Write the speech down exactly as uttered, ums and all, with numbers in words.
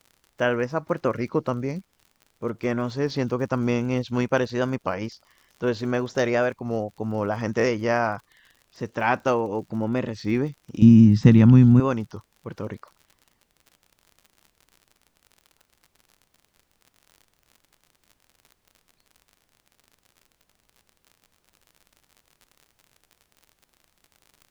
Tal vez a Puerto Rico también, porque no sé, siento que también es muy parecido a mi país. Entonces sí me gustaría ver cómo, cómo la gente de ella se trata o, o cómo me recibe. Y sería muy, muy bonito Puerto Rico.